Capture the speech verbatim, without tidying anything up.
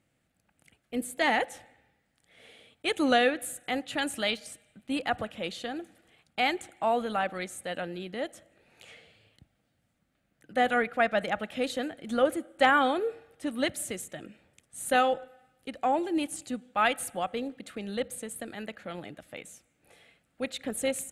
Instead, it loads and translates the application and all the libraries that are needed, that are required by the application. It loads it down to the libsystem. So it only needs to do byte swapping between libsystem and the kernel interface, which consists